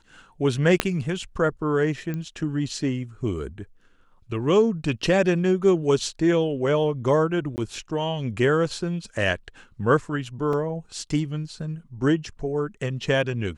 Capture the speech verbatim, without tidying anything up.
was making his preparations to receive Hood. The road to Chattanooga was still well guarded with strong garrisons at Murfreesboro, Stevenson, Bridgeport, and Chattanooga.